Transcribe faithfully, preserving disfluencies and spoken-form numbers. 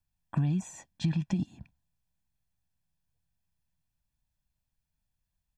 Grace Gildee.